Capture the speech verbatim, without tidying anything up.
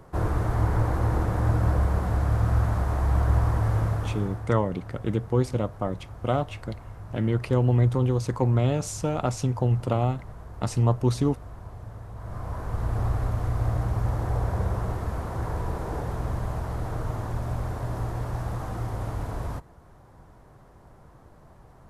Teórica e depois ter a parte prática, é meio que é o momento onde você começa a se encontrar, assim, uma possível